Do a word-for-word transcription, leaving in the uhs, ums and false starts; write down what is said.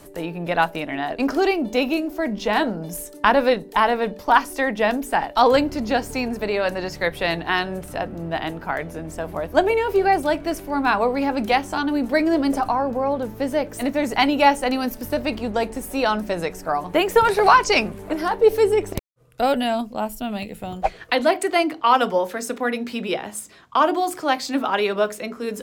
that you can get off the internet, including digging for gems out of a out of a plaster gem set. I'll link to Justine's video in the description and, and the end cards and so forth. Let me know if you guys like this format where we have a guest on and we bring them into our world of physics. And if there's any guests, anyone specific you'd like to see on Physics Girl. Thanks so much for watching and happy physics. Oh no, lost my microphone. I'd like to thank Audible for supporting P B S. Audible's collection of audiobooks includes